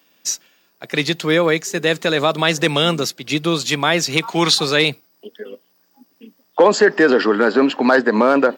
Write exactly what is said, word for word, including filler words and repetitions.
Acredito eu aí que você deve ter levado mais demandas, pedidos de mais recursos aí. Com certeza, Júlio. Nós vamos com mais demanda.